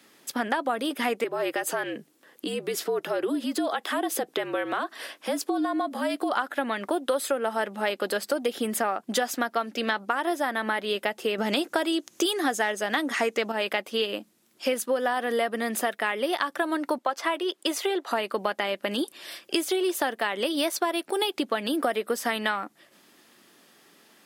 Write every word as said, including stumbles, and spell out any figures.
भन्दा बढी घाइते भएका छन्। यी विस्फोटहरू हिजो अठार सेप्टेम्बरमा हेजबोलामा भएको आक्रमणको दोस्रो लहर भएको जस्तो देखिन्छ, जसमा कम्तीमा बाह्र जना मारिएका थिए भने करिब तीन हजार जना घाइते भएका थिए। हेजबोला र लेबनन सरकारले आक्रमणको पछाडि इजरायल भएको बताए पनि इजरायली सरकारले यसबारे कुनै टिप्पणी गरेको छैन।